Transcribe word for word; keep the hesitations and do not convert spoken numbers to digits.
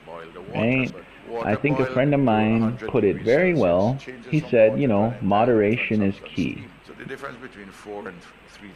Right? I think a friend of mine put it very well. He said, you know, moderation is key. So the difference between four and three